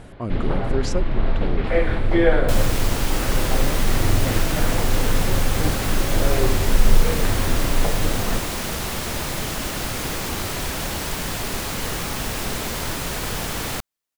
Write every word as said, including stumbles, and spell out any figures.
On going for a site tour. Yeah.